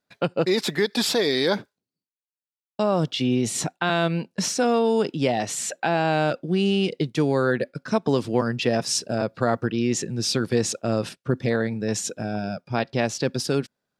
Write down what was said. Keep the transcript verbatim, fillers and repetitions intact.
It's good to see you. Oh, geez. Um, so, yes, uh, we adored a couple of Warren Jeffs uh, properties in the service of preparing this uh, podcast episode.